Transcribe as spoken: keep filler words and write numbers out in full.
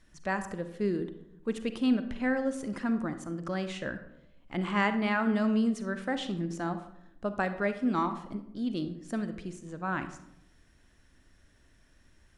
his basket of food, which became a perilous encumbrance on the glacier, and had now no means of refreshing himself but by breaking off and eating some of the pieces of ice.